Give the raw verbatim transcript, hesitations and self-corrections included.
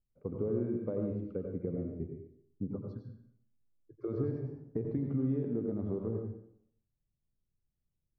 por todo el país prácticamente. Entonces, entonces, esto incluye lo que nosotros